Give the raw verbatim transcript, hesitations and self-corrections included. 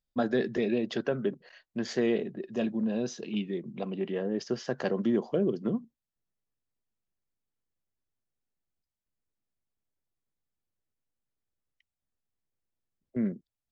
Más de, de, de hecho también, no sé, de, de algunas y de la mayoría de estos sacaron videojuegos, ¿no? Mm.